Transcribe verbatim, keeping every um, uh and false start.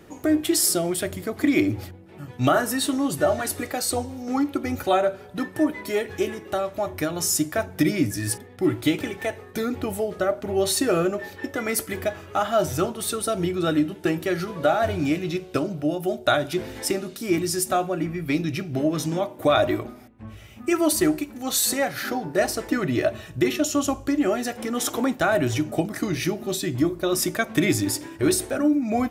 partição isso aqui que eu criei. Mas isso nos dá uma explicação muito bem clara do porquê ele tá com aquelas cicatrizes, porquê que ele quer tanto voltar pro oceano, e também explica a razão dos seus amigos ali do tanque ajudarem ele de tão boa vontade, sendo que eles estavam ali vivendo de boas no aquário. E você, o que você achou dessa teoria? Deixa suas opiniões aqui nos comentários de como que o Gil conseguiu aquelas cicatrizes. Eu espero muito